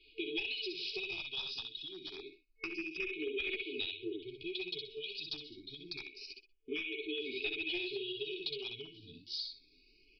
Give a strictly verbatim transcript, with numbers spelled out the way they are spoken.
The way to study this in Fusion is to take it away from that group and put into quite a different context, where it causes images or voluntary movements.